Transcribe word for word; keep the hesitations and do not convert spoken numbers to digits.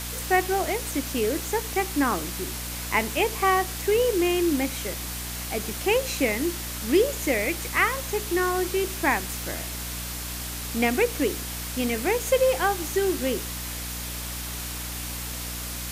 Federal Institutes of Technology, and it has three main missions: education, research, and technology transfer. Number three, University of Zurich.